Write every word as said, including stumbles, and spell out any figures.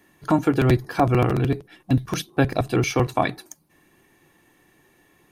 Confederate cavalry and pushed back after a short fight.